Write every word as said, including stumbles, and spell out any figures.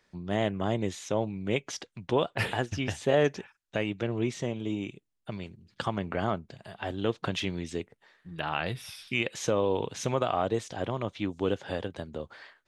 Man, mine is so mixed. But as you said that you've been recently, I mean, common ground. I I love country music. Nice. Yeah, so some of the artists, I don't know if you would have heard of them though.